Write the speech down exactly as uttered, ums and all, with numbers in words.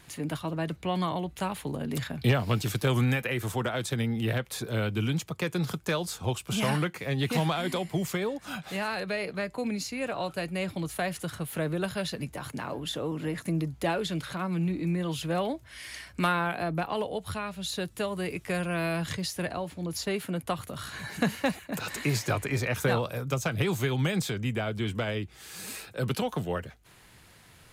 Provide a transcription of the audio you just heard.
twintig hadden wij de plannen al op tafel uh, liggen. Ja, want je vertelde net even voor de uitzending... je hebt uh, de lunchpakketten geteld, hoogstpersoonlijk. Ja. En je kwam ja. uit op hoeveel? Ja, wij, wij communiceren altijd negenhonderdvijftig vrijwilligers. En ik dacht, nou, zo richting de duizend gaan we nu inmiddels wel. Maar uh, bij alle opgaves uh, telde ik er uh, gisteren elfhonderdzevenentachtig. Dat is, dat is echt heel... Ja. Dat zijn heel veel mensen die daar dus bij uh, betrokken worden.